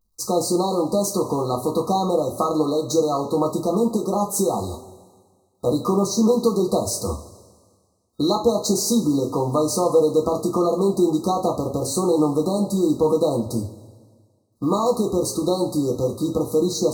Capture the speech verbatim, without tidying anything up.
Scansionare un testo con la fotocamera e farlo leggere automaticamente grazie al riconoscimento del testo. L'app è accessibile con VoiceOver ed è particolarmente indicata per persone non vedenti e ipovedenti, ma anche per studenti e per chi preferisce